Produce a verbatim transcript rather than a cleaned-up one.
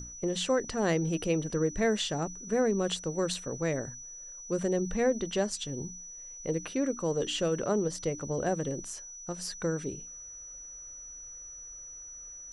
In a short time he came to the repair shop very much the worse for wear, with an impaired digestion and a cuticle that showed unmistakable evidence of scurvy.